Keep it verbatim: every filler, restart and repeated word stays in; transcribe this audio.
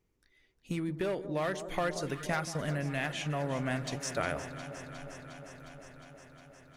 He rebuilt large parts of the castle in a national romantic style.